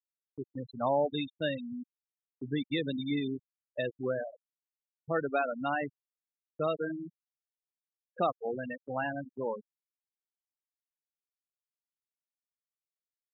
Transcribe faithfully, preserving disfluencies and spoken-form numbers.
and all these things will be given to you as well. Heard about a nice southern couple in Atlanta, Georgia.